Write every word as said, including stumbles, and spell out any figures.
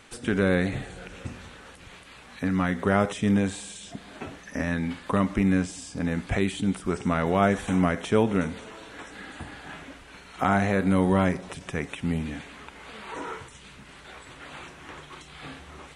Yesterday, in my grouchiness and grumpiness and impatience with my wife and my children, I had no right to take communion.